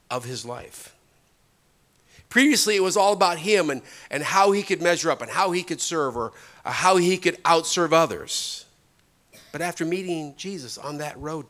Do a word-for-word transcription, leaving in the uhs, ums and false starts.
of his life. Previously, it was all about him and, and how he could measure up and how he could serve or, or how he could outserve others. But after meeting Jesus on that road